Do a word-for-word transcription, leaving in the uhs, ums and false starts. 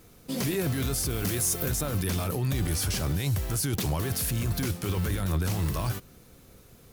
Vi erbjuder service, reservdelar och nybilsförsäljning. Dessutom har vi ett fint utbud av begagnade Honda.